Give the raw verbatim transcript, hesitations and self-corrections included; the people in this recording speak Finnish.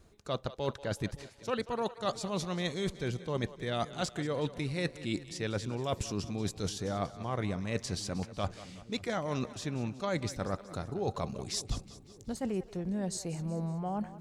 kautta podcastit. Se oli Porukka, Savon Sanomien yhteisötoimittaja. Äsken jo oltiin hetki siellä sinun lapsuusmuistossa ja marjametsässä, mutta mikä on sinun kaikista rakkaan ruokamuisto? No se liittyy myös siihen mummoon.